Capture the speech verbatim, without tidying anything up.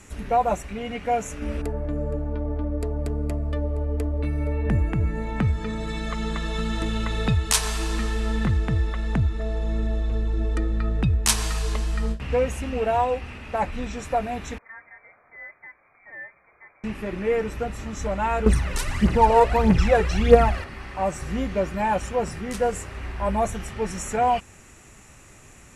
Hospital das Clínicas. Então esse mural está aqui justamente enfermeiros, tantos funcionários que colocam em dia a dia as vidas, né, as suas vidas à nossa disposição.